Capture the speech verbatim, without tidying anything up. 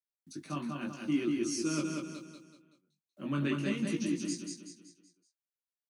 to come and heal his servant. And when they came to Jesus,